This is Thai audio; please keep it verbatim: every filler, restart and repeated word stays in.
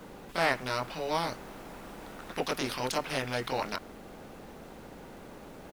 แปลกนะเพราะว่าปกติเขาจะแพลนอะไรก่อนอะ